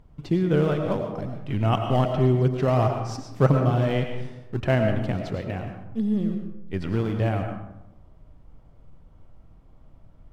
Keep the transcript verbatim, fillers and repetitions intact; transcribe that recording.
to, they're like, oh, I do not want to withdraw from my retirement accounts right now. Mm-hmm. It's really down.